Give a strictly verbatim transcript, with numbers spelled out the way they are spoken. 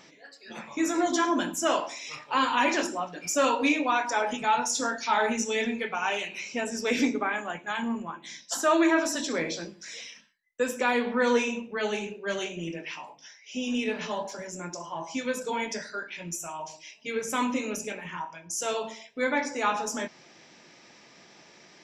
He's a real gentleman. So uh, I just loved him. So we walked out. He got us to our car. He's waving goodbye. And as he's waving goodbye, I'm like, nine one one. So we have a situation. This guy really, really, really needed help. He needed help for his mental health. He was going to hurt himself. He was, something was going to happen. So we went back to the office. My